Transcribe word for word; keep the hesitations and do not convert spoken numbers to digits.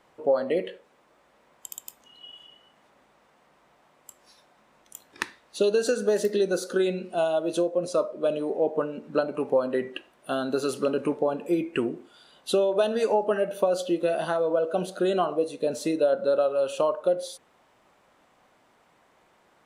zero point eight. So this is basically the screen uh, which opens up when you open Blender two point eight, and this is Blender two point eight two. So when we open it first, you can have a welcome screen on which you can see that there are uh, shortcuts.